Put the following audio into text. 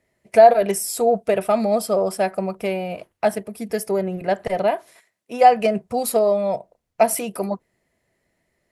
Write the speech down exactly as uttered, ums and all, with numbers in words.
Claro, él es súper famoso, o sea, como que hace poquito estuve en Inglaterra y alguien puso así como,